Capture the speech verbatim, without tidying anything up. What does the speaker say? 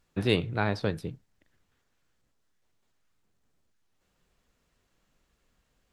近，那还算近。